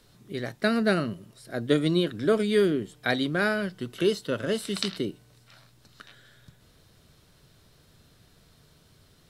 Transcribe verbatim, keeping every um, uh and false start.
et la tendance à devenir glorieuse à l'image du Christ ressuscité.